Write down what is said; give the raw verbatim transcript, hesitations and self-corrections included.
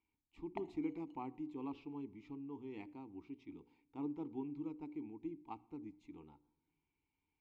ছোট ছেলেটা পার্টি চলার সময় বিষণ্ণ হয়ে একা বসেছিল, কারণ তার বন্ধুরা তাকে মোটেই পাত্তা দিচ্ছিল না।